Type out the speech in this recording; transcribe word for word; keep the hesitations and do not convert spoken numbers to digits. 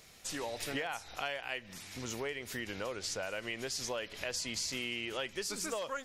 Few alternates. Yeah, I, I was waiting for you to notice that. I mean, this is like S E C. Like this, this is, is the.